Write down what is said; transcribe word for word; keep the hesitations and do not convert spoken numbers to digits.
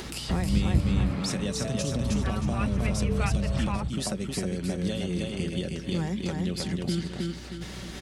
il y a certaines choses dont on ne parle pas forcément, plus avec Mamia et Eliade. Il y a aussi, je pense.